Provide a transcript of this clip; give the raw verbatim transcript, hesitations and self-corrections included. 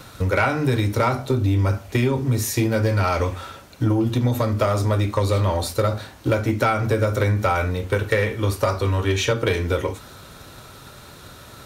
Un grande ritratto di Matteo Messina Denaro, l'ultimo fantasma di Cosa Nostra, latitante da trenta anni perché lo Stato non riesce a prenderlo.